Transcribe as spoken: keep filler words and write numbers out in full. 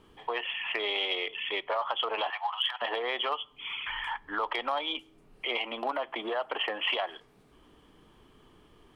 Después se, se trabaja sobre las devoluciones de ellos. Lo que no hay es ninguna actividad presencial.